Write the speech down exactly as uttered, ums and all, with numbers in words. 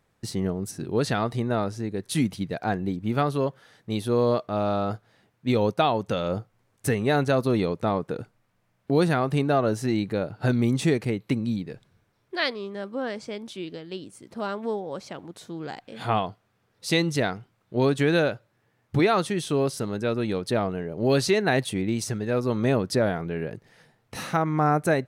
形容词，我想要听到的是一个具体的案例。比方说，你说呃有道德，怎样叫做有道德？我想要听到的是一个很明确可以定义的。那你能不能先举一个例子？突然问我，我想不出来。好，先讲。我觉得不要去说什么叫做有教养的人，我先来举例什么叫做没有教养的人。他妈在